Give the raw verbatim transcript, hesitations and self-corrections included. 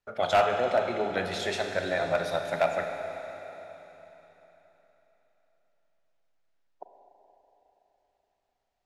पहुंचा देते हैं ताकि लोग रजिस्ट्रेशन कर लें हमारे साथ फटाफट।